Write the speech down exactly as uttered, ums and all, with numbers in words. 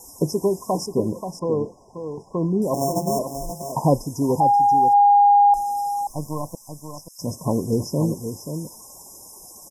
It's a great question. For, for, for me, a lot of it had to do with, had to do with, I grew up, I grew up in just congregation.